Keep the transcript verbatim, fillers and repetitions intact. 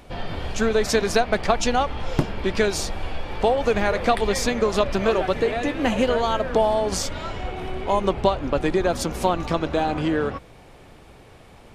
Drew, they said, is that McCutchen up? Because Bolden had a couple of singles up the middle, but they didn't hit a lot of balls on the button, but they did have some fun coming down here.